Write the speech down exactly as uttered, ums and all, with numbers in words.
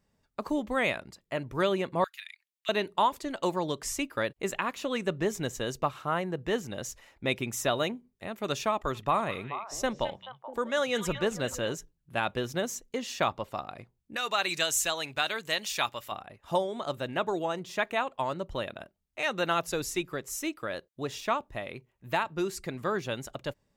A cool brand and brilliant marketing. But an often overlooked secret is actually the businesses behind the business, making selling, and for the shoppers buying, simple. For millions of businesses, that business is Shopify. Nobody does selling better than Shopify, home of the number one checkout on the planet. And the not-so-secret secret, with Shop Pay, that boosts conversions up to